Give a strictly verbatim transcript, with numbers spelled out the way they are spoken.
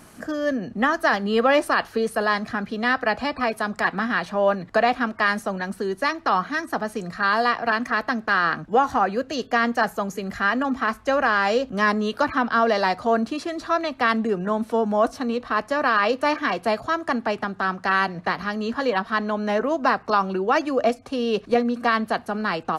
ขึ้นนอกจากนี้บริษัทฟรีสแลนด์คัมพีนาประเทศไทยจำกัดมหาชนก็ได้ทำการส่งหนังสือแจ้งต่อห้างสรรพสินค้าและร้านค้าต่างๆว่าขอยุติการจัดส่งสินค้านมพาสเจอร์ไรส์งานนี้ก็ทำเอาหลายๆคนที่ชื่นชอบในการดื่มนมโฟร์โมสชนิดพาสเจอร์ไรส์ใจหายใจคว่ำกันไปตามๆกันแต่ทางนี้ผลิตภัณฑ์นมในรูปแบบกล่องหรือว่า ยู เอส ที ยังมีการจัดจำหน่ายต่อ